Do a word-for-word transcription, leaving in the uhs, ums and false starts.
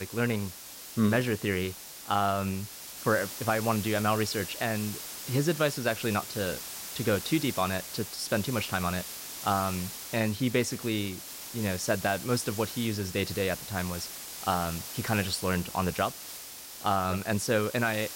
like learning hmm. measure theory um, for if I want to do M L research. And his advice was actually not to, to go too deep on it, to, to spend too much time on it. Um, and he basically, you know, said that most of what he uses day to day at the time was um, he kind of just learned on the job. Um, and so, and I,